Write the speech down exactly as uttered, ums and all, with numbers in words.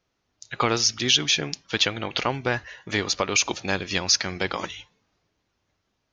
"Goles zbliżył się, wyciągnął trąbę, wyjął z paluszków Nel wiązkę begonii."